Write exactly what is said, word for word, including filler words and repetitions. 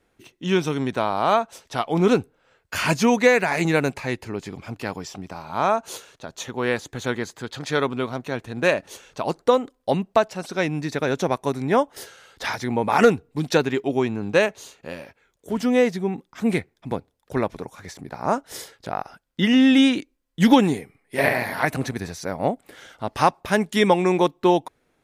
이윤석입니다. 자, 오늘은 가족의 라인이라는 타이틀로 지금 함께하고 있습니다. 자, 최고의 스페셜 게스트 청취자 여러분들과 함께 할 텐데, 자, 어떤 엄빠 찬스가 있는지 제가 여쭤봤거든요. 자, 지금 뭐 많은 문자들이 오고 있는데, 예, 그 중에 지금 한 개 한번 골라보도록 하겠습니다. 자, 일이육오 님. 예, 아이, 당첨이 되셨어요. 아, 밥 한 끼 먹는 것도